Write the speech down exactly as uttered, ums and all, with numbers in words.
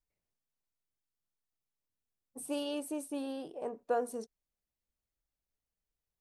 Sí, sí, sí. Entonces,